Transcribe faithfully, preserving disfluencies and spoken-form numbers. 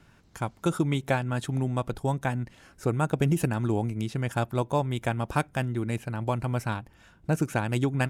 ครับก็คือมีการมาชุมนุมมาประท้วงกันส่วนมากก็เป็นที่สนามหลวงอย่างนี้ใช่ไหมครับแล้วก็มีการมาพักกันอยู่ในสนามบอลธรรมศาสตร์นักศึกษาในยุคนั้น